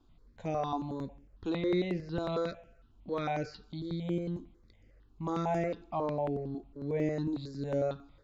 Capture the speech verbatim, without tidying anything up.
complaint was in my own when the